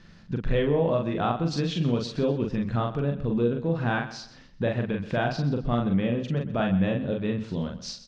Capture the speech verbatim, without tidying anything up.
The payroll of the opposition was filled with incompetent political hacks that had been fastened upon the management by men of influence.